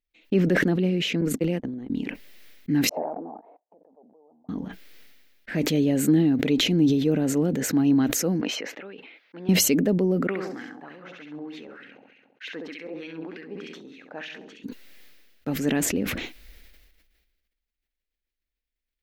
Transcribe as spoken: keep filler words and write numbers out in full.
и вдохновляющим взглядом на мир. Но все равно этого было мало. Хотя я знаю причины ее разлада с моим отцом и сестрой, мне всегда было грустно от того, что мы уехали, что теперь я не буду видеть ее каждый день. Повзрослев,